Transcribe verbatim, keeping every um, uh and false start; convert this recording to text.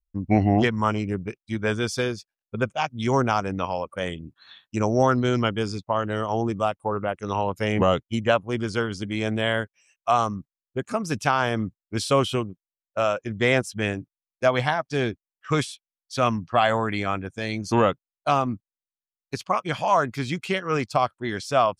mm-hmm. get money to b- do businesses. But the fact you're not in the Hall of Fame, you know, Warren Moon, my business partner, only black quarterback in the Hall of Fame. Right. He definitely deserves to be in there. Um, there comes a time with social uh, advancement that we have to push some priority onto things. Right. Um, it's probably hard because you can't really talk for yourself.